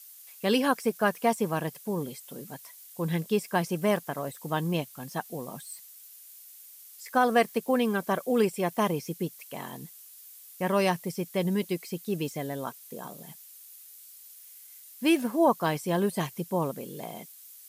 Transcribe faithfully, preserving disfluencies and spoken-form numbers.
ja lihaksikkaat käsivarret pullistuivat, kun hän kiskaisi verta roiskuvan miekkansa ulos. Skalvertti kuningatar ulisi ja tärisi pitkään, ja rojahti sitten mytyksi kiviselle lattialle. Viv huokaisi ja lysähti polvilleen,